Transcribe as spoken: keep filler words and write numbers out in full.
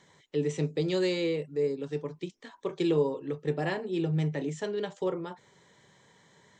el desempeño de, de los deportistas porque lo- los preparan y los mentalizan de una forma